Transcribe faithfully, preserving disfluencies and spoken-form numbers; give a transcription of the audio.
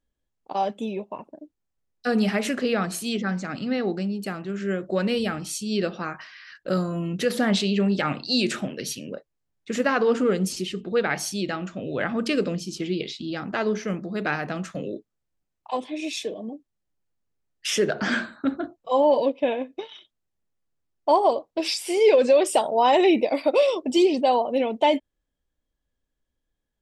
呃，地域划分。呃，你还是可以往蜥蜴上想，因为我跟你讲，就是国内养蜥蜴的话，嗯，这算是一种养异宠的行为，就是大多数人其实不会把蜥蜴当宠物，然后这个东西其实也是一样，大多数人不会把它当宠物。哦，它是蛇吗？是的，哦，OK。哦，那蜥蜴我觉得我想歪了一点儿，我就一直在往那种带